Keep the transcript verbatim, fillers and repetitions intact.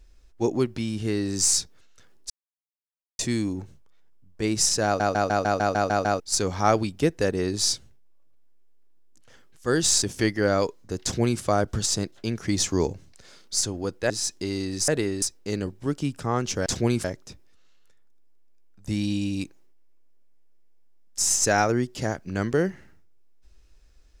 what would be his two base salary? So how we get that is, first, to figure out the twenty-five percent increase rule. So what that is, is that is in a rookie contract, twenty-five, the salary cap number